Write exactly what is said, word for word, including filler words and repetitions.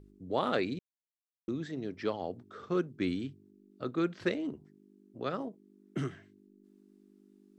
Why losing your job could be a good thing? Well,